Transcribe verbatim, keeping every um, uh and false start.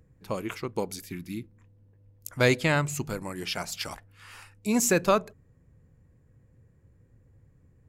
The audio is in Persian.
تاریخ شد، بابزی تری دی و یکی هم سوپر ماریو شصت و چهار. این سه تا